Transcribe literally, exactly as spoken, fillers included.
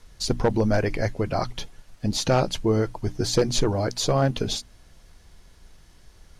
the problematic aqueduct and starts work with the Sensorite scientist.